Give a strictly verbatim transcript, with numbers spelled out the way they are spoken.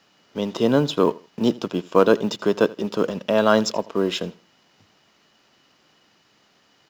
Maintenance will need to be further integrated into an airline's operation.